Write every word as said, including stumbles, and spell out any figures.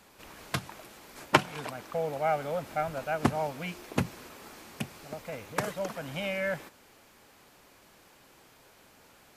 Used my pole a while ago and found that that was all weak. But okay, here's open here.